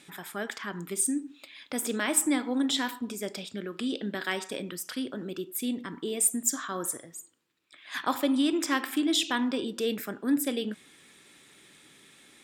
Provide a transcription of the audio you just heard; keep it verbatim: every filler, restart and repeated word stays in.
verfolgt haben, wissen, dass die meisten Errungenschaften dieser Technologie im Bereich der Industrie und Medizin am ehesten zu Hause ist. Auch wenn jeden Tag viele spannende Ideen von unzähligen